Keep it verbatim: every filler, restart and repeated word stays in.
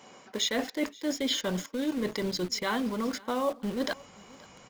beschäftigte sich schon früh mit dem sozialen Wohnungsbau und mit